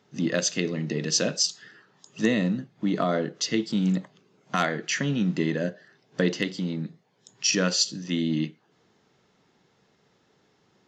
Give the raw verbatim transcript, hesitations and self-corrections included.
the sklearn datasets. Then we are taking our training data by taking just the